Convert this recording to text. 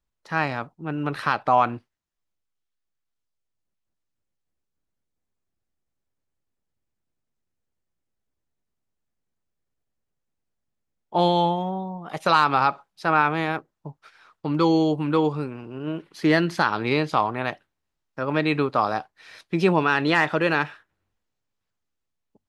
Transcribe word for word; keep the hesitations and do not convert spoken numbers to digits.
ใช่ครับมันมันขาดตอนอ๋ออิสลามอะครับอิสลามไหมครับผมดูผมดูถึงซีซั่นสามซีซั่นสองเนี่ยแหละแล้วก็ไม่ได้ดูต่อแล้วจริงๆผมอ่านนิยายเขาด้วยนะ